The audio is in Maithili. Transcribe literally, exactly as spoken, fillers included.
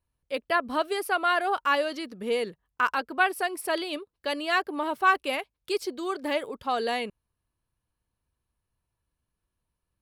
एकटा भव्य समारोह आयोजित भेल आ अकबर सङ्ग सलीम कनियाँक महफाकेँ किछु दूर धरि उठौलनि।